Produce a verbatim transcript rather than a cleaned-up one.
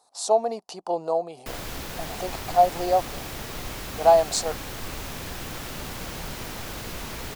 So many people know me here, and think kindly of me, that I am certain